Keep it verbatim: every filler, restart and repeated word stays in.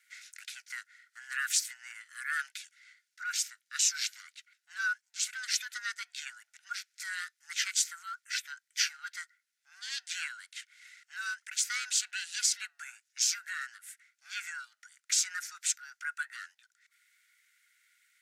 какие-то нравственные рамки, просто осуждать. Но действительно что-то надо делать. Может начать с того, что чего-то не делать. Но представим себе, если бы Зюганов не вел бы ксенофобскую пропаганду.